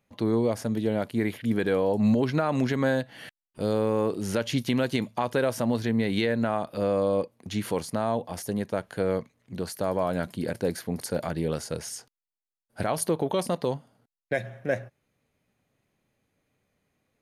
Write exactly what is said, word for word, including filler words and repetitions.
Já jsem viděl nějaký rychlý video. Možná můžeme uh, začít tímhletím. A teda samozřejmě je na uh, GeForce Now a stejně tak uh, dostává nějaký R T X funkce a D L S S. Hrál jsi to? Koukal jsi na to? Ne, ne.